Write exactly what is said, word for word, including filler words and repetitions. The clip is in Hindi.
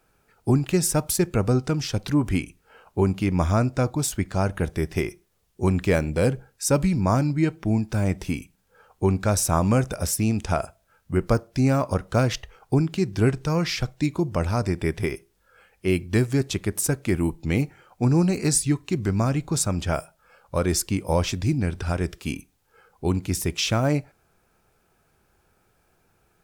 उनके सबसे प्रबलतम शत्रु भी उनकी महानता को स्वीकार करते थे। उनके अंदर सभी मानवीय पूर्णताएं थी। उनका सामर्थ्य असीम था। विपत्तियां और कष्ट उनकी दृढ़ता और शक्ति को बढ़ा देते थे। एक दिव्य चिकित्सक के रूप में उन्होंने इस युग की बीमारी को समझा और इसकी औषधि निर्धारित की। उनकी शिक्षाएं